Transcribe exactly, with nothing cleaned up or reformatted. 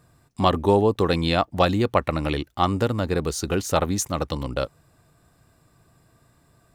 മർഗോവോ തുടങ്ങിയ വലിയ പട്ടണങ്ങളിൽ അന്തർനഗര ബസുകൾ സർവീസ് നടത്തുന്നുണ്ട്.